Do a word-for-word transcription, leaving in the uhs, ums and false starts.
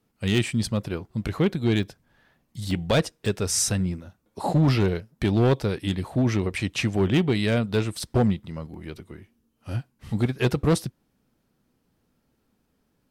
А я еще не смотрел. Он приходит и говорит, ебать, это ссанина. Хуже пилота или хуже вообще чего-либо я даже вспомнить не могу. Я такой, а? Он говорит, это просто